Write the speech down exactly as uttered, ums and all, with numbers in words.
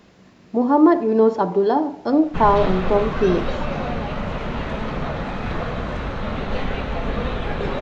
Mohamed Eunos Abdullah Eng Tow and Tom Phillips